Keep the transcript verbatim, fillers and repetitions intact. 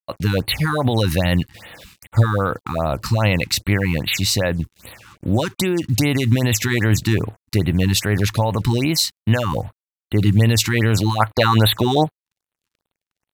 the terrible event her uh, client experienced. She said, what do, did administrators do? Did administrators call the police? No. Did administrators lock down the school?